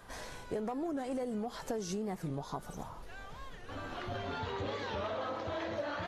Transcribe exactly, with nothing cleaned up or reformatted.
ينضمون إلى المحتجين في المحافظة.